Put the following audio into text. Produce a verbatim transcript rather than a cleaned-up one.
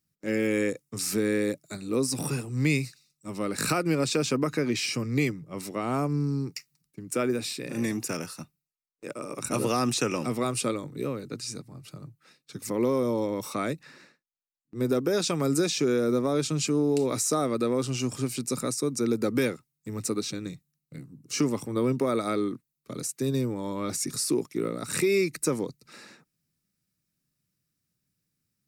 ואני לא זוכר מי, אבל אחד מראשי השב"כ הראשונים, אברהם, תמצא לי את השם. אני אמצא לך. אברהם שלום. אברהם שלום, יו, ידעתי שזה אברהם שלום, שכבר לא חי, מדבר שם על זה שהדבר הראשון שהוא עשה, והדבר הראשון שהוא חושב שצריך לעשות, זה לדבר עם הצד השני. שוב, אנחנו מדברים פה על, על פלסטינים, או על סכסוך, כאילו, על הכי קצוות.